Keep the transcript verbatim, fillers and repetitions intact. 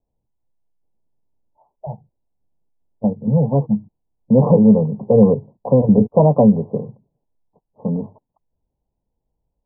あ、はい。ね、おばあちゃん、仲いいのに。いやでも、これめっちゃ仲いいんですよ。そうね。